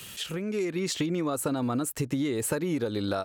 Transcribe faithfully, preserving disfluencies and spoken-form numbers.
ಶೃಂಗೇರಿ ಶ್ರೀನಿವಾಸನ ಮನಸ್ಥಿತಿಯೇ ಸರಿಯಿರಲಿಲ್ಲ.